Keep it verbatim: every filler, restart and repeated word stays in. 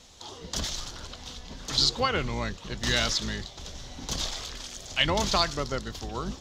Which is quite annoying, if you ask me. I know I've talked about that before,